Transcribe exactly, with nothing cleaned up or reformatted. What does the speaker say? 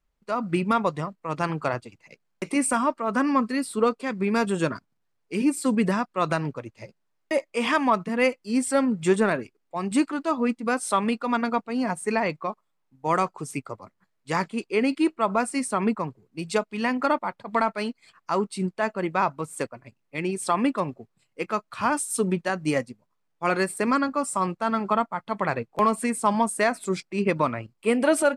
ତ ବୀମା ମଧ୍ୟ ପ୍ରଦାନ କରାଯାଇଥାଏ। ଏଥିସହ ପ୍ରଧାନମନ୍ତ୍ରୀ ସୁରକ୍ଷା ବୀମା ଯୋଜନା ଏହି ସୁବିଧା ପ୍ରଦାନ କରିଥାଏ। ଏହା ମଧ୍ୟରେ ଇ ଶ୍ରମ ଯୋଜନାରେ ପଞ୍ଜୀକୃତ ହୋଇଥିବା ଶ୍ରମିକମାନଙ୍କ ପାଇଁ ଆସିଲା ଏକ ବଡ଼ ଖୁସି ଖବର, ଯାହାକି ଏଣିକି ପ୍ରବାସୀ ଶ୍ରମିକଙ୍କୁ ନିଜ ପିଲାଙ୍କର ପାଠପଢ଼ା ପାଇଁ ଆଉ ଚିନ୍ତା କରିବା ଆବଶ୍ୟକ ନାହିଁ। ଏଣି ଶ୍ରମିକଙ୍କୁ ଏକ ଖାସ୍ ସୁବିଧା ଦିଆଯିବ, ଫଳରେ ସେମାନଙ୍କ ସନ୍ତାନଙ୍କର ପାଠପଢ଼ାରେ କୌଣସି ସମସ୍ୟା ସୃଷ୍ଟି ହେବ ନାହିଁ। କେନ୍ଦ୍ର ସରକାର